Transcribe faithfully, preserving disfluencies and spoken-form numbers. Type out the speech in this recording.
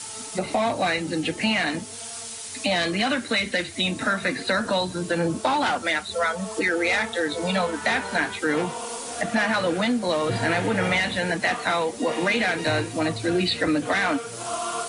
the fault lines in Japan. And the other place I've seen perfect circles is in fallout maps around nuclear reactors, and we know that that's not true. That's not how the wind blows, and I wouldn't imagine that that's how what radon does when it's released from the ground.